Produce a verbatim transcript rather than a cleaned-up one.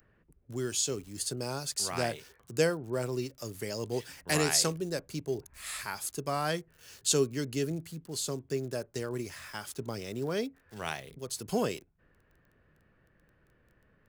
we're so used to masks right. that they're readily available, and right. it's something that people have to buy. So you're giving people something that they already have to buy anyway. Right. What's the point?